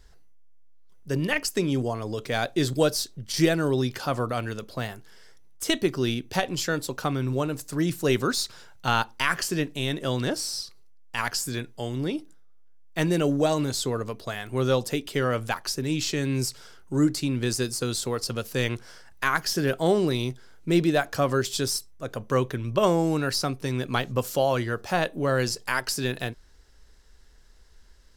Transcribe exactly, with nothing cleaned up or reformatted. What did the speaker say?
The next thing you want to look at is what's generally covered under the plan. Typically, pet insurance will come in one of three flavors, uh, accident and illness, accident only, and then a wellness sort of a plan where they'll take care of vaccinations, routine visits, those sorts of a thing. Accident only, maybe that covers just like a broken bone or something that might befall your pet, whereas accident and